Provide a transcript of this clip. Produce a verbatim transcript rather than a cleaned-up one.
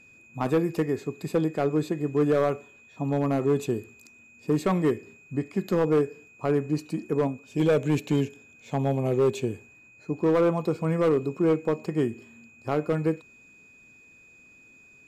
মাঝারি থেকে শক্তিশালী কালবৈশাখী বয়ে যাওয়ার সম্ভাবনা রয়েছে। সেই সঙ্গে বিক্ষিপ্তভাবে ভারী বৃষ্টি এবং শিলাবৃষ্টির সম্ভাবনা রয়েছে। শুক্রবারের মতো শনিবারও দুপুরের পর থেকেই ঝাড়খণ্ডের